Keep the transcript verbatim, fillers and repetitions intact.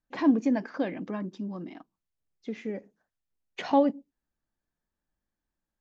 看不见的客人，不知道你听过没有？就是超